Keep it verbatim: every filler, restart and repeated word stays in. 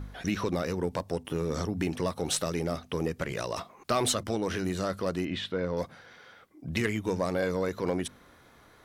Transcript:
Východná Európa pod hrubým tlakom Stalina to neprijala. Tam sa položili základy istého dirigovaného ekonomického